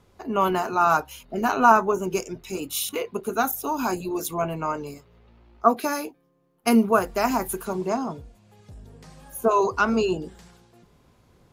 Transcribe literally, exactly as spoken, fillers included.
on that live, and that live wasn't getting paid shit because I saw how you was running on there. Okay? And what? That had to come down. So, I mean,